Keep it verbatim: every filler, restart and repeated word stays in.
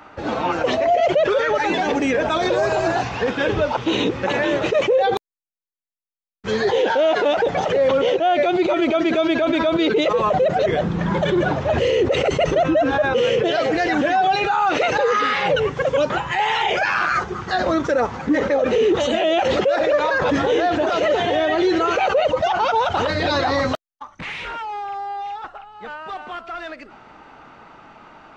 கம்பி கம்பி கம்பி கம்பி கம்பி கம்பி எப்ப பார்த்தாலும் எனக்கு